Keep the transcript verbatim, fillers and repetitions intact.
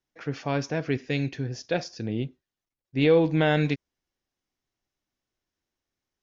sacrificed everything to his destiny, the old man